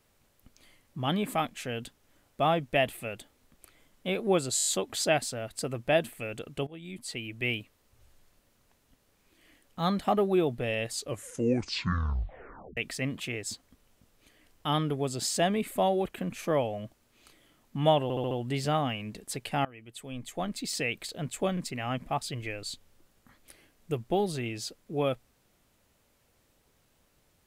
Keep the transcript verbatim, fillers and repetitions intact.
Manufactured by Bedford, it was a successor to the Bedford W T B and had a wheelbase of forty-six inches and was a semi-forward control model designed to carry between twenty-six and twenty-nine passengers. The buses were